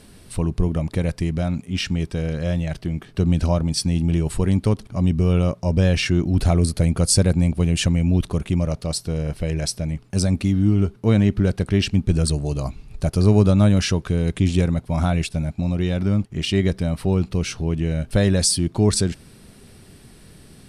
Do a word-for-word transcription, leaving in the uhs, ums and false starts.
falu program keretében ismét elnyertünk több mint harmincnégy millió forintot, amiből a belső úthálózatainkat szeretnénk, vagyis ami a múltkor kimaradt, azt fejleszteni. Ezen kívül olyan épületekre is, mint például az óvoda. Tehát az óvoda, nagyon sok kisgyermek van, hál' Istennek Monori Erdőn, és égetően fontos, hogy fejlesszük, korszerű